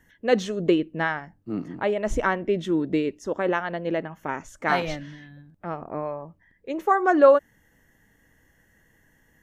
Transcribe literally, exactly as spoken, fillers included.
na due date na. Mm-hmm. Ayan na si Auntie Judith. So, kailangan na nila ng fast cash. Ayan na. Oo. Informal loan,